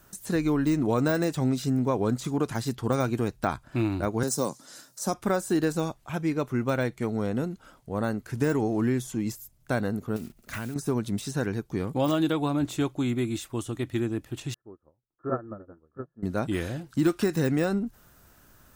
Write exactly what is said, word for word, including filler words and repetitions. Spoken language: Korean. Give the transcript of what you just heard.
트랙에 올린 원안의 정신과 원칙으로 다시 돌아가기로 했다라고 음. 해서 사 플러스 일에서 합의가 불발할 경우에는 원안 그대로 올릴 수 있다는 그런 가능성을 지금 시사를 했고요. 원안이라고 하면 지역구 이백이십오 석의 비례대표 칠십오 석. 그 안만 한 거죠. 그렇습니다. 예. 이렇게 되면